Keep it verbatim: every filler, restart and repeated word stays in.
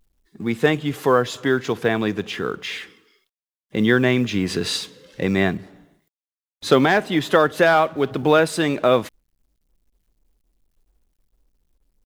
We thank you for our spiritual family, the church. In your name, Jesus, amen. So Matthew starts out with the blessing of